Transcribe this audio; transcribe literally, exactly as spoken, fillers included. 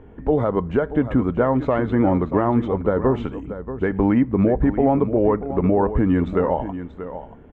People have objected to the downsizing on the grounds of diversity. They believe the more people on the board, the more opinions there are.